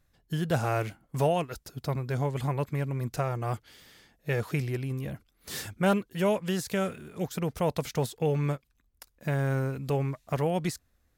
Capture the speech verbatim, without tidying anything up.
i det här valet, utan det har väl handlat mer om interna eh, skiljelinjer. Men ja, vi ska också då prata förstås om eh, de arabiska